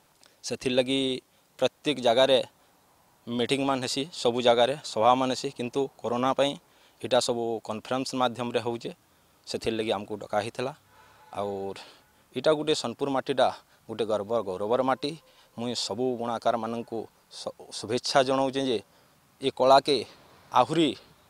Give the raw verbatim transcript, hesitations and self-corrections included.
सेथिर लगी प्रत्येक जगार मीटिंग मान हेसी सबू जगार सभा मान हेसी किंतु कोरोना पई इटा सब कॉन्फ्रेंस माध्यम रे होउजे सेथिर लगी हमको डका हितला और इटा गुटे सोनपुर माटीटा गोटे गर्व गौरवर माटी मुई सबू बुणाकार मानू शुभेच्छा जनाऊे जे ये कला के आहुरी